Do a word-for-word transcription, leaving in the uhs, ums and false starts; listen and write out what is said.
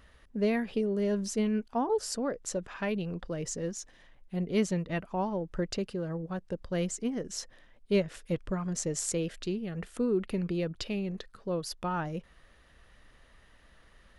There he lives in all sorts of hiding places, and isn't at all particular what the place is, if it promises safety and food can be obtained close by.